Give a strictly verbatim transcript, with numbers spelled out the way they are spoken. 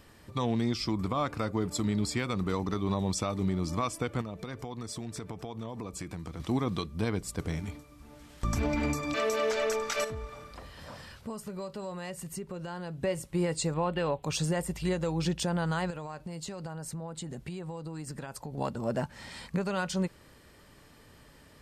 No u Nišu dva, Kragujevcu minus jedan, Beogradu, Novom Sadu minus dva stepena, prepodne sunce, popodne oblaci, temperatura do devet stepeni. Posle gotovo mesec i po dana bez pijaće vode, oko šezdeset hiljada Užičana najverovatnije će od danas moći da pije vodu iz gradskog vodovoda. Gradonačelnik